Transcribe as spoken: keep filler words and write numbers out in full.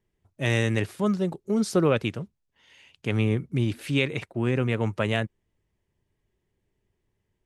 En el fondo tengo un solo gatito, que es mi, mi fiel escudero, mi acompañante.